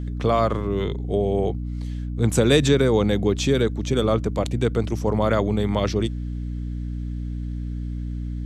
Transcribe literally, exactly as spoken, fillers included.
clar o înțelegere, o negociere cu celelalte partide pentru formarea unei majorități.